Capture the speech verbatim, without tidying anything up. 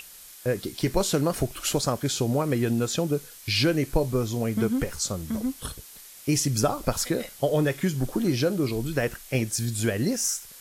euh, qui, qui est pas seulement faut que tout soit centré sur moi, mais il y a une notion de je n'ai pas besoin de mm-hmm. personne d'autre. Mm-hmm. Et c'est bizarre parce que on, on accuse beaucoup les jeunes d'aujourd'hui d'être individualistes,